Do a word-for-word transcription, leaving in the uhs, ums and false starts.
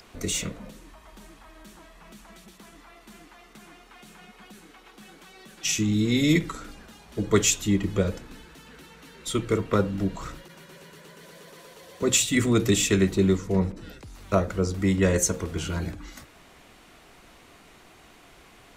будущем. Чик. О, почти, ребят. Супер пэтбук. Почти вытащили телефон. Так, разбей яйца, побежали.